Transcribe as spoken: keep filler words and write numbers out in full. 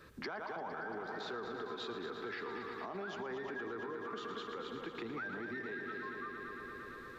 Jack Horner was the servant of a city official on his way to deliver a Christmas present to King Henry the Eighth.